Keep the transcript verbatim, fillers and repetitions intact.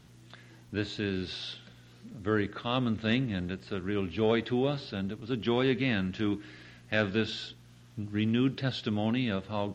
This is a very common thing, and it's a real joy to us, and it was a joy again to have this renewed testimony of how